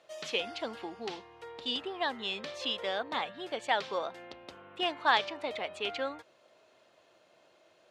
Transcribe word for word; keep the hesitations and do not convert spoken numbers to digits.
全程服务，一定让您取得满意的效果。电话正在转接中。